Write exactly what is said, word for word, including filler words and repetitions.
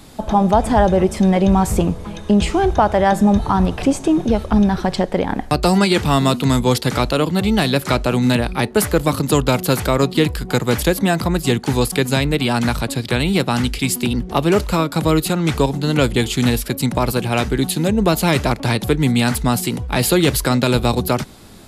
Թոմված հարաբերությունների մասին, ինչու են պատերազմում Անի Քրիստին եւ Աննա Խաչատրյանը։ Պատահում է, երբ համեմատում են ոչ թե կատարողներին, այլև կատարումները։ Այդպես կռվախնձոր դարձած կարոտ երգը կռվեցրեց միանգամից երկու ոսկե ձայների՝ Աննա Խաչատրյանին եւ Անի Քրիստին։ Ավելորդ քաղաքավարության մի կողմ դնելով երգչուհիները սկսեցին պարզել հարաբերություններն ու բացահայտ արտահայտվել միմյանց մասին։ Այսօր, երբ սկանդալը վաղուց